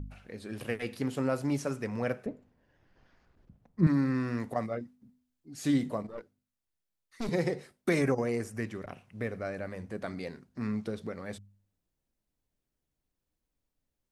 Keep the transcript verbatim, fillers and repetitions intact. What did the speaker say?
Es- el requiem son las misas de muerte. Mm, cuando hay- sí, cuando pero es de llorar, verdaderamente también. Mm, Entonces, bueno, eso.